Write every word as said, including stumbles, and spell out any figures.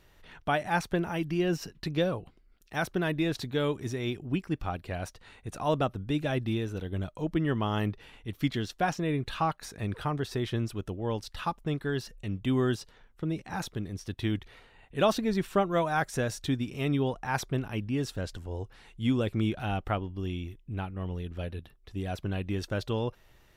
by Aspen Ideas to Go. Aspen Ideas to Go is a weekly podcast. It's all about the big ideas that are going to open your mind. It features fascinating talks and conversations with the world's top thinkers and doers from the Aspen Institute. It also gives you front row access to the annual Aspen Ideas Festival. You, like me, uh, probably not normally invited to the Aspen Ideas Festival.